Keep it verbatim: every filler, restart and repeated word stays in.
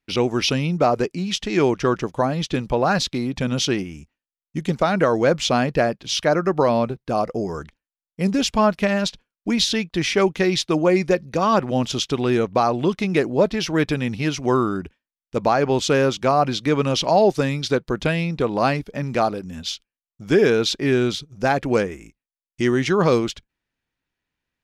is overseen by the East Hill Church of Christ in Pulaski, Tennessee. You can find our website at scattered abroad dot org. In this podcast, we seek to showcase the way that God wants us to live by looking at what is written in His Word. The Bible says God has given us all things that pertain to life and godliness. This is That Way. Here is your host,